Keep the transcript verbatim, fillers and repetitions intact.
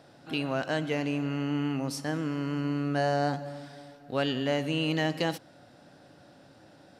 وأجل مسمى والذين كفروا